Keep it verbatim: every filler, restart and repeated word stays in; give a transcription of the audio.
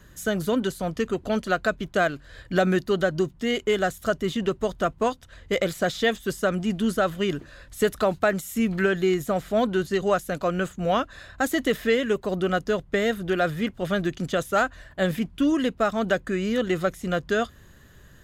Cinq zones de santé que compte la capitale. La méthode adoptée est la stratégie de porte-à-porte et elle s'achève ce samedi douze avril. Cette campagne cible les enfants de zéro à cinquante-neuf mois. À cet effet, le coordonnateur P E V de la ville-province de Kinshasa invite tous les parents d'accueillir les vaccinateurs